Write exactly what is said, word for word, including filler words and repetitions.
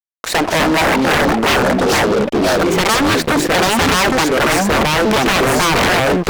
on se rangaistus, se rangaistus, se rangaistus,